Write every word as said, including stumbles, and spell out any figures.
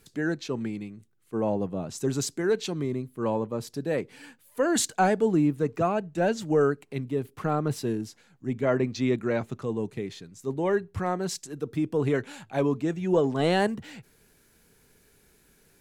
spiritual meaning for all of us. There's a spiritual meaning for all of us today. First, I believe that God does work and give promises regarding geographical locations. The Lord promised the people here, I will give you a land